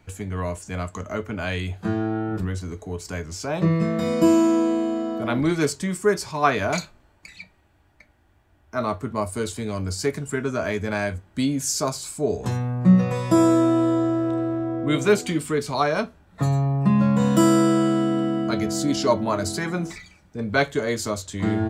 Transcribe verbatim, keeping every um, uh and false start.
finger off, then I've got open A, the rest of the chord stays the same. Then I move this two frets higher, and I put my first finger on the second fret of the A, then I have B sus four. Move this two frets higher, I get C sharp minor seventh, then back to A sus two,